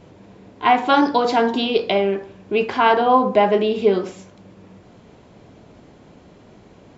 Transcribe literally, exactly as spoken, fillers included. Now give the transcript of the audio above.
Ifan Old Chang Kee and Ricardo Beverly Hills